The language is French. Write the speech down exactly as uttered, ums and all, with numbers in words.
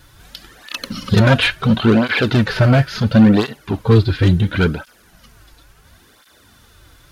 Les matchs contre le Neuchâtel Xamax sont annulés pour cause de faillite du club.